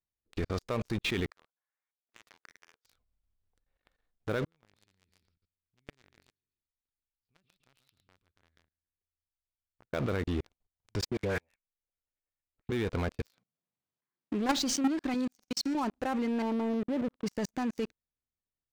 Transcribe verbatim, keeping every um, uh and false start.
со станции Челиково. Дорогой мой семейство, не горюйте. Значит, наша судьба такая. Пока, дорогие. До свидания. Приветом, отец. В нашей семье хранится письмо, отправленное моим дедушкой со станции